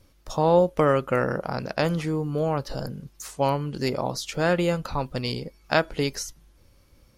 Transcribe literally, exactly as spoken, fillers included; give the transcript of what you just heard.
Paul Berger and Andrew Morton formed the Australian company Applix.